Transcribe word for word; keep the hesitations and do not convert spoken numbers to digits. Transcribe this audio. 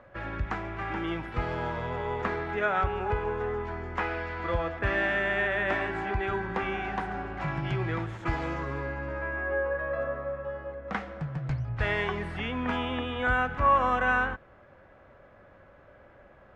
Me envolve amor, protege o meu riso e o meu choro. Tens de mim agora